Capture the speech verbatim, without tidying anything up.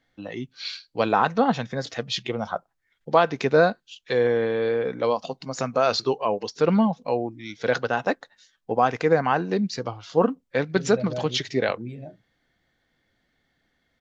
ولا ايه، ولا عدة، عشان في ناس بتحبش الجبنه الحادقه. وبعد كده آه، لو هتحط مثلا بقى صدوق او بسطرمه او الفراخ بتاعتك. وبعد كده يا معلم سيبها في الفرن. البيتزات ما بتاخدش كتير قوي.